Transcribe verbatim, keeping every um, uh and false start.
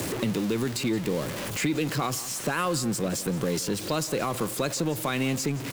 and delivered to your door. Treatment costs thousands less than braces, plus they offer flexible financing